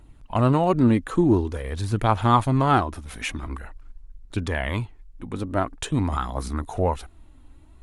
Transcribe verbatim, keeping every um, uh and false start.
On an ordinary cool day it is about half a mile to the fishmonger. Today it was about two miles and a quarter.